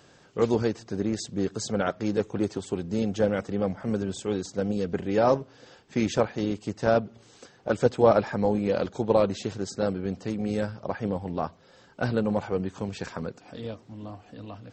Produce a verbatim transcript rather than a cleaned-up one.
عضو هيئة التدريس بقسم العقيدة كلية أصول الدين جامعة الإمام محمد بن سعود الإسلامية بالرياض، في شرح كتاب الفتوى الحموية الكبرى لشيخ الإسلام ابن تيمية رحمه الله. أهلا ومرحبا بكم شيخ حمد. حياكم الله وحيا الله لك.